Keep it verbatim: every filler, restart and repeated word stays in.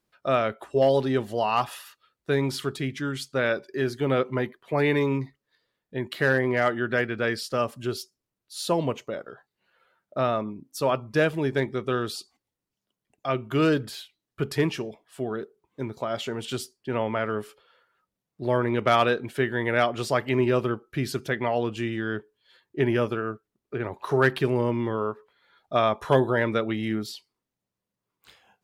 uh, quality of life things for teachers that is going to make planning and carrying out your day-to-day stuff just so much better. Um, so I definitely think that there's a good potential for it in the classroom. It's just, you know, a matter of learning about it and figuring it out, just like any other piece of technology or any other, you know, curriculum or uh, program that we use.